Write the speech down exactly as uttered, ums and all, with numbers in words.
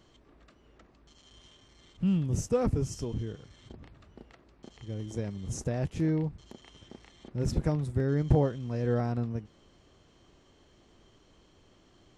Hmm, the stuff is still here. We gotta examine the statue. This becomes very important later on in the